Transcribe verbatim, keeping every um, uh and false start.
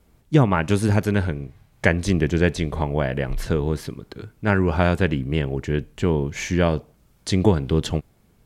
要么就是它真的很干净的就在镜框外两侧或什么的，那如果它要在里面，我觉得就需要经过很多冲